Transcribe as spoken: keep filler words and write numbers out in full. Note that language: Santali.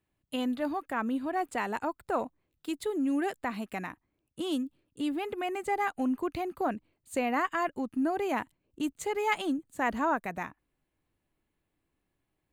ᱮᱱᱨᱮᱦᱚᱸ ᱠᱟᱹᱢᱤᱦᱚᱨᱟ ᱪᱟᱞᱟᱜ ᱚᱠᱛᱚ ᱠᱤᱪᱷᱩ ᱧᱩᱲᱟᱹᱜ ᱛᱟᱦᱮᱸ ᱠᱟᱱᱟ ᱾ ᱤᱧ ᱤᱵᱷᱮᱱᱴ ᱢᱮᱹᱱᱮᱡᱟᱨᱟᱜ ᱩᱱᱠᱩ ᱴᱷᱮᱱ ᱠᱷᱚᱱ ᱥᱮᱬᱟ ᱟᱨ ᱩᱛᱱᱟᱹᱣ ᱨᱮᱭᱟᱜ ᱤᱪᱪᱷᱟᱹ ᱨᱮᱭᱟᱜ ᱤᱧ ᱥᱟᱨᱦᱟᱣ ᱟᱠᱟᱫᱟ ᱾